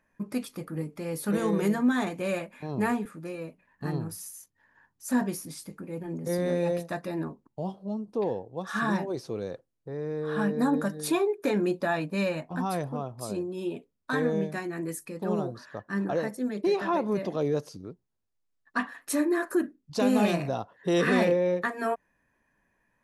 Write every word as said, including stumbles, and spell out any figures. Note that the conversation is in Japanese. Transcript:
持ってきてくれて、それを目のえ前でー、うナん、イフで、あの、うん。スサービスしてくれるんですよ。焼きえたての。ー、あ、本当。わ、すはい。ごい、それ。えはい。なんかチェーー、ン店みたいで、あちはいこちはいはい。にえあるみたー、いなんですけど、そうなんですか。あの、あれ、初めて食ティーハーべて、ブとかいうやつあ、じゃなくっじゃないんて、だ。へはい。え、あの、